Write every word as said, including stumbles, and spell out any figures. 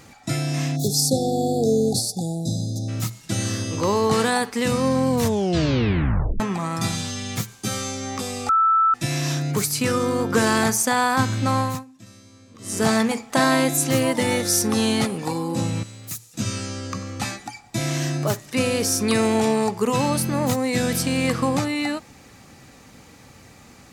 и все уснет. Город Люма, пусть юга за окном заметает следы в снегу, под песню грустную, тихую.